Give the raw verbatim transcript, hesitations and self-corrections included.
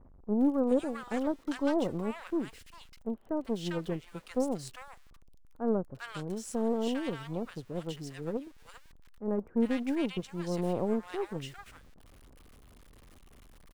When you were little, I let you grow at my feet and sheltered you against the storm. I let the sun shine on you as much as ever he would, and I treated you as if you were my own children.